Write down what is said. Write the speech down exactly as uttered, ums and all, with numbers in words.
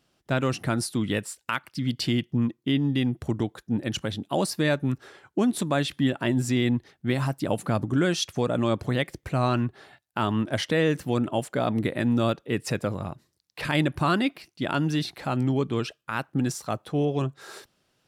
Dadurch kannst du jetzt Aktivitäten in den Produkten entsprechend auswerten und zum Beispiel einsehen, wer hat die Aufgabe gelöscht, wurde ein neuer Projektplan ähm, erstellt, wurden Aufgaben geändert et cetera. Keine Panik, die Ansicht kann nur durch Administratoren